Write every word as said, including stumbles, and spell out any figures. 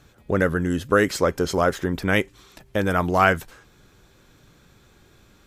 whenever news breaks, like this live stream tonight. And then I'm live